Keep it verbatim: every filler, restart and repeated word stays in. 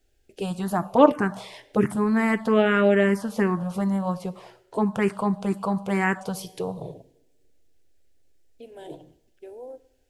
que ellos aportan, porque uno de toda hora eso se volvió fue negocio, compra y compra y compra datos y todo. Imagínate, yo